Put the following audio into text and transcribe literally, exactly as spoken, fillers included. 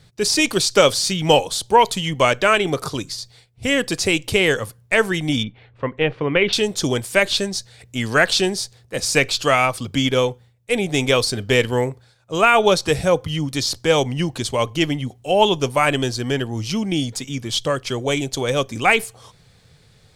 The Secret Stuff Sea Moss, brought to you by Donnie McLeese, here to take care of every need from inflammation to infections, erections, that sex drive, libido, anything else in the bedroom. Allow us to help you dispel mucus while giving you all of the vitamins and minerals you need to either start your way into a healthy life